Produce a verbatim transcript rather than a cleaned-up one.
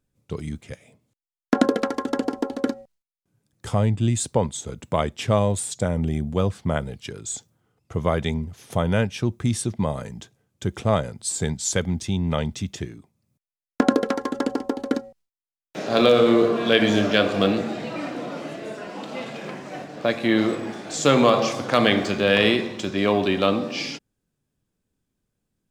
dot U K. Kindly sponsored by Charles Stanley Wealth Managers, providing financial peace of mind to clients since seventeen ninety-two. Hello, ladies and gentlemen. Thank you so much for coming today to the Aldi Lunch.